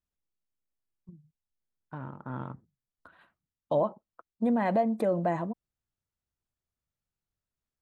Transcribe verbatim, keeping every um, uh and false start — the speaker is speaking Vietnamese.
Ờ, ờ. Ủa, nhưng mà bên trường bà không có